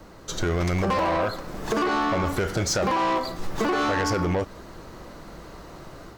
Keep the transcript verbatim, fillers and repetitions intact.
two, and then the bar on the fifth and seventh. Like I said, the most